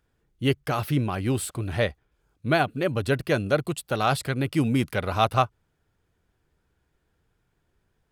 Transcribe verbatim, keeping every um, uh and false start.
یہ کافی مایوس کن ہے۔ میں اپنے بجٹ کے اندر کچھ تلاش کرنے کی امید کر رہا تھا۔